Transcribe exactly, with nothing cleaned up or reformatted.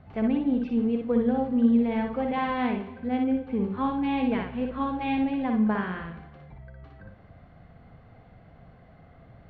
จะไม่มีชีวิตบนโลกนี้แล้วก็ได้และนึกถึงพ่อแม่อยากให้พ่อแม่ไม่ลำบาก